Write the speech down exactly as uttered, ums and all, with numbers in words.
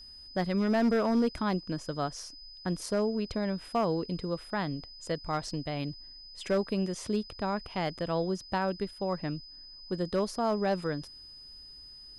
Let him remember only kindness of us, and so we turn a foe into a friend, said Parson Bain, stroking the sleek dark head that always bowed before him with a docile reverence.